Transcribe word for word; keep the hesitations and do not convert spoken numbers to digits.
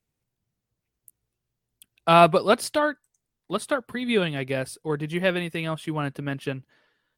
Uh, but let's start. Let's start previewing, I guess. Or did you have anything else you wanted to mention